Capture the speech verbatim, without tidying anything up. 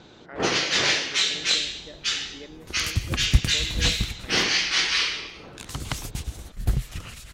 a la independencia el viernes santo en Córdoba, España.